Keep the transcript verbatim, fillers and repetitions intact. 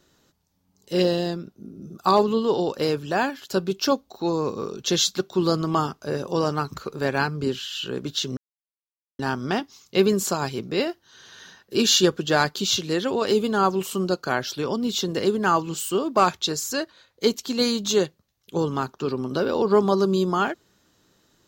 E, avlulu o evler tabii çok e, çeşitli kullanıma e, olanak veren bir e, biçimlenme. Evin sahibi iş yapacağı kişileri o evin avlusunda karşılıyor. Onun için de evin avlusu, bahçesi etkileyici olmak durumunda ve o Romalı mimar